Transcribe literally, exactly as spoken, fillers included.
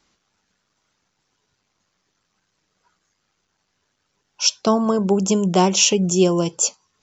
что мы будем дальше делать